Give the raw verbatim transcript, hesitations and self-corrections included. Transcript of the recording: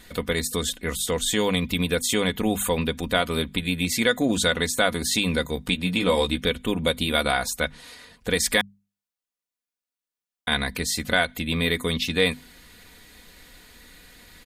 Per estorsione, intimidazione, truffa un deputato del P D di Siracusa, arrestato il sindaco P D di Lodi per turbativa d'asta. Tre scandali, che si tratti di mere coincidenze